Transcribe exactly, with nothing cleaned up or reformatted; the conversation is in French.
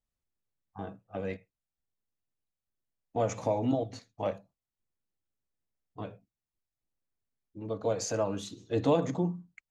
Ouais, avec. Ouais, je crois au monde. Ouais, ouais. Donc ouais, c'est la Russie. Et toi, du coup?